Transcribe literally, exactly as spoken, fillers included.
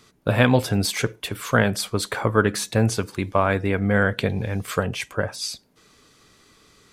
The Hamiltons' trip to France was covered extensively by the American and French press.